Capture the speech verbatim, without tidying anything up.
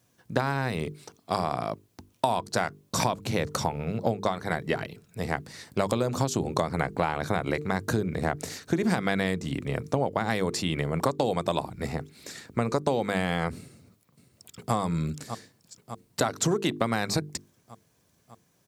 ได้ออกจากขอบเขตขององค์กรขนาดใหญ่นะครับเราก็เริ่มเข้าสู่องค์กรขนาดกลางและขนาดเล็กมากขึ้นนะครับคือที่ผ่านมาในอดีตเนี่ยต้องบอกว่า ไอ โอ ที เนี่ยมันก็โตมาตลอดนะครับมันก็โตมาจากธุรกิจประมาณสัก